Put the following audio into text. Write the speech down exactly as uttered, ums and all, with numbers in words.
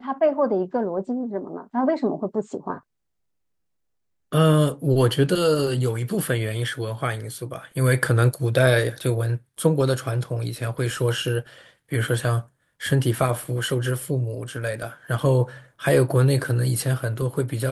它背后的一个逻辑是什么呢？他为什么会不喜欢？呃，我觉得有一部分原因是文化因素吧，因为可能古代就文中国的传统以前会说是，比如说像身体发肤受之父母之类的，然后还有国内可能以前很多会比较